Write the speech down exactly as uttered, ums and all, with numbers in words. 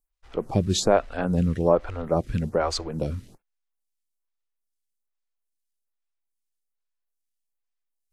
It'll publish that, and then it'll open it up in a browser window.